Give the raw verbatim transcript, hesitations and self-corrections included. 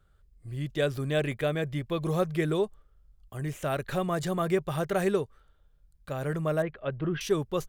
मी त्या जुन्या रिकाम्या दीपगृहात गेलो आणि सारखा माझ्या मागे पाहत राहिलो, कारण मला एक अदृश्य उपस्थिती